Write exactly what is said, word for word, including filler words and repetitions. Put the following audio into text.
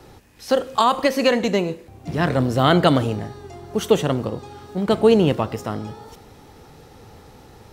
Sir आप कैसे guarantee देंगे? यार रमज़ान का महीना है, कुछ तो शर्म करो। उनका कोई नहीं है पाकिस्तान में।